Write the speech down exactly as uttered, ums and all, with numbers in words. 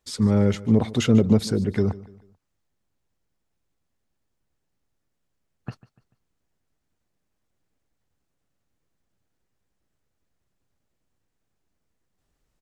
بس ما ما رحتوش انا بنفسي قبل كده.